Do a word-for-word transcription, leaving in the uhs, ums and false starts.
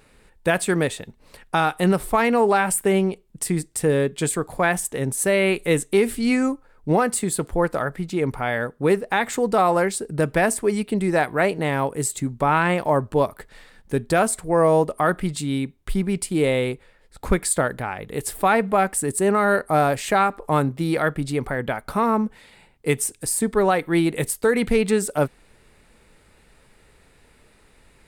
That's your mission. Uh, and the final last thing to, to just request and say is if you want to support the R P G Empire with actual dollars, the best way you can do that right now is to buy our book, the Dust World R P G P B T A Quick Start Guide. It's five bucks. It's in our uh, shop on the R P G empire dot com. It's a super light read. It's thirty pages of